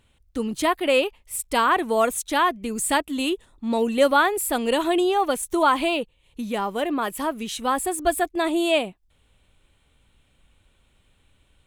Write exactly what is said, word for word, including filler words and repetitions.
तुमच्याकडे स्टार वॉर्सच्या दिवसातली मौल्यवान संग्रहणीय वस्तू आहे यावर माझा विश्वासच बसत नाहीये.